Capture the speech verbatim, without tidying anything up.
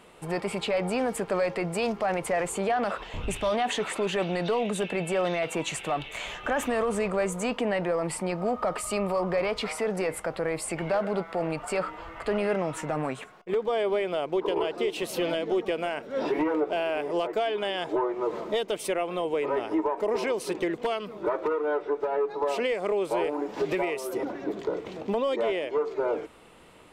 С две тысячи одиннадцатого это день памяти о россиянах, исполнявших служебный долг за пределами Отечества. Красные розы и гвоздики на белом снегу как символ горячих сердец, которые всегда будут помнить тех, кто не вернулся домой. Любая война, будь она отечественная, будь она э, локальная, это все равно война. Кружился тюльпан, шли грузы двести. Многие